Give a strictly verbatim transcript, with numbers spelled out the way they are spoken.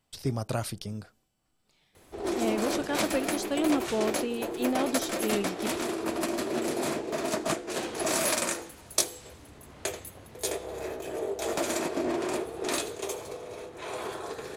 θύμα τράφικινγκ. Εγώ σε κάθε περίπτωση θέλω να πω ότι είναι όντως η λογική.